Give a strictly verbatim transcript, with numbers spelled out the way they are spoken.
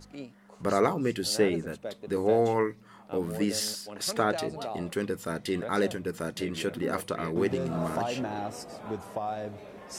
But allow me to say that the whole of this started in twenty thirteen, early twenty thirteen, shortly after our wedding in March.